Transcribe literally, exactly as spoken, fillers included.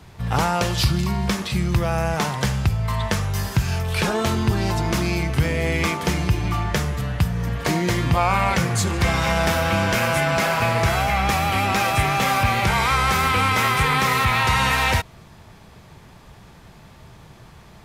I'll treat you right. Come with me, baby. Be mine tonight.